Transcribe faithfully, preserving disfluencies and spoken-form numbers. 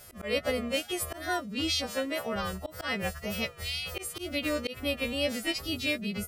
बड़े परिंदे किस तरह वी शफल में उड़ान को कायम रखते हैं। इसकी वीडियो देखने के लिए विजिट कीजिए बीबीसी